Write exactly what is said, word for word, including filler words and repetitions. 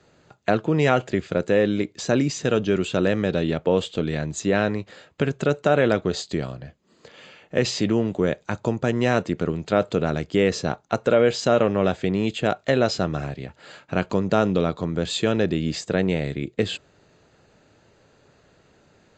Alcuni altri fratelli salissero a Gerusalemme dagli apostoli anziani per trattare la questione. Essi dunque, accompagnati per un tratto dalla Chiesa, attraversarono la Fenicia e la Samaria, raccontando la conversione degli stranieri e